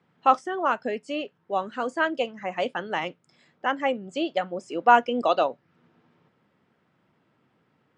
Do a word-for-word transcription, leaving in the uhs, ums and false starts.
學生話佢知皇后山徑係喺粉嶺，但係唔知有冇小巴經嗰度